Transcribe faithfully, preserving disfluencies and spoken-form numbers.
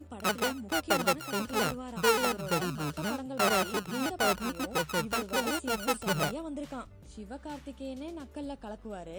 படத்துல முக்கியமான கருத்து வருவாராம். மற்ற படங்கள் இந்த படமும் இவர் சரியா வந்திருக்கான். சிவகார்த்திகேயனே நக்கல்ல கலக்குவாரு.